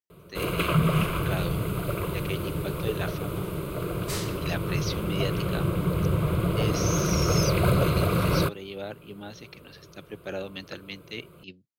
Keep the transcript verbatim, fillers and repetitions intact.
de provocado, ya que el impacto de la fama y la presión mediática es muy difícil sobrellevar, y más es que no se está preparado mentalmente y